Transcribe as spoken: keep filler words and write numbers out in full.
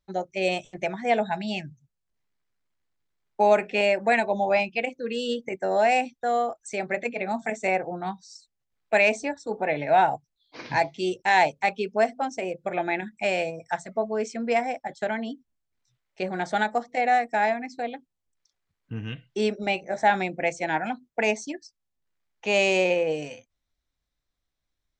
eh, en temas de alojamiento. Porque, bueno, como ven que eres turista y todo esto, siempre te quieren ofrecer unos precios súper elevados. Aquí hay, aquí puedes conseguir, por lo menos eh, hace poco hice un viaje a Choroní, que es una zona costera de acá de Venezuela, Ujú. y me, o sea, me impresionaron los precios que,